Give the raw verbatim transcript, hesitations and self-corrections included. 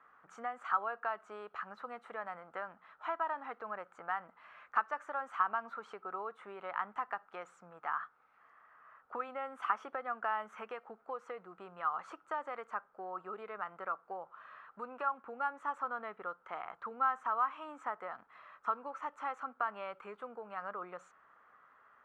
지난 사월까지 방송에 출연하는 등 활발한 활동을 했지만 갑작스런 사망 소식으로 주위를 안타깝게 했습니다. 고인은 사십여 년간 세계 곳곳을 누비며 식자재를 찾고 요리를 만들었고 문경 봉암사 선원을 비롯해 동화사와 해인사 등 전국 사찰 선방에 대중공양을 올렸습니다.